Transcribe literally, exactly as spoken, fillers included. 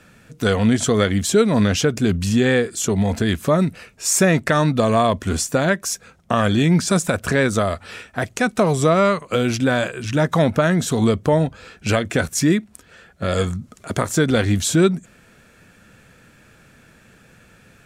On est sur la Rive-Sud, on achète le billet sur mon téléphone, cinquante dollars plus taxes, en ligne, ça c'est à treize heures. À quatorze heures, euh, je, la, je l'accompagne sur le pont Jacques-Cartier, euh, à partir de la Rive-Sud.